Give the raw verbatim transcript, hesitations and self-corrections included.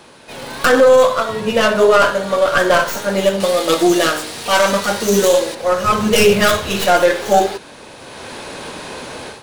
Ano ang ginagawa ng mga anak sa kanilang mga magulang para makatulong, or how do they help each other cope